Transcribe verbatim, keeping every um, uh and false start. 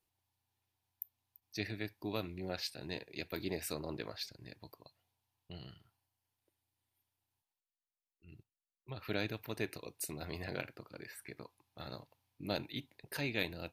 ジェフ・ベックは見ましたね。やっぱギネスを飲んでましたね、僕は。うん。うん、まあ、フライドポテトをつまみながらとかですけど、あの、まあ、い海外のアー